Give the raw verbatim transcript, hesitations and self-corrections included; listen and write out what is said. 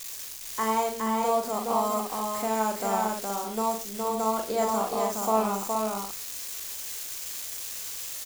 I'm not a character, not not yet a follower.